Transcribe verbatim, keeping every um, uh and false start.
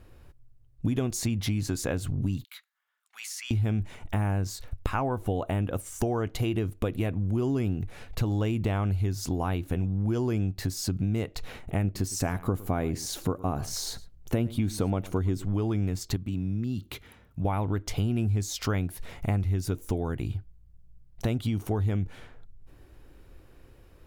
We don't see Jesus as weak. We see him as powerful and authoritative, but yet willing to lay down his life and willing to submit and to sacrifice for us. Thank you so much for his willingness to be meek while retaining his strength and his authority. Thank you for him